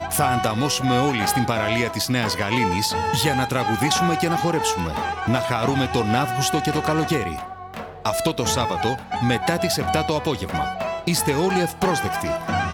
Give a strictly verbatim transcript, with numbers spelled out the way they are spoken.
Θα ανταμώσουμε όλοι στην παραλία της Νέας Γαλήνης για να τραγουδήσουμε και να χορέψουμε. Να χαρούμε τον Αύγουστο και το καλοκαίρι. Αυτό το Σάββατο μετά τις επτά το απόγευμα. Είστε όλοι ευπρόσδεκτοι.